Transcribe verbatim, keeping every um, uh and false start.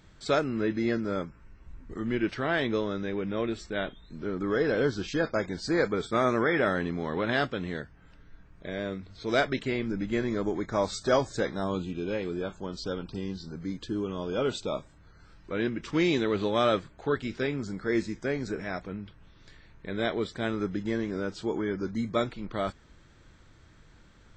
Sudden, they'd be in the Bermuda Triangle, and they would notice that the, the radar, there's the ship, I can see it, but it's not on the radar anymore. What happened here? And so that became the beginning of what we call stealth technology today, with the F one seventeens and the B two and all the other stuff. But in between, there was a lot of quirky things and crazy things that happened, and that was kind of the beginning, and that's what we have, the debunking process.